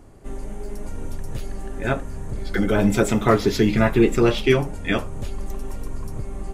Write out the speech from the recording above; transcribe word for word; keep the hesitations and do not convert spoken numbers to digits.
Yep. Just gonna go ahead and set some cards so you can activate Celestial. Yep.